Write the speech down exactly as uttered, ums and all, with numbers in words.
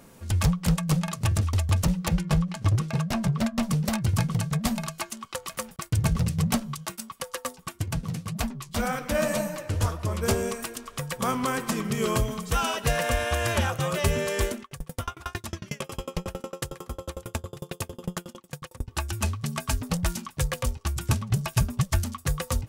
Ṣadé Àkàndé mama Jimi o. Ṣadé Àkàndé mama Jimi o.